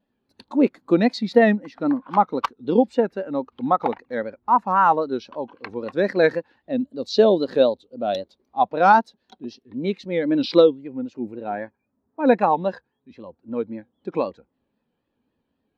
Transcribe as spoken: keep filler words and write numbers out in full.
Quick Connect systeem, dus je kan hem makkelijk erop zetten en ook makkelijk er weer afhalen, dus ook voor het wegleggen. En datzelfde geldt bij het apparaat, dus niks meer met een sleuteltje of met een schroevendraaier, maar lekker handig, dus je loopt nooit meer te kloten.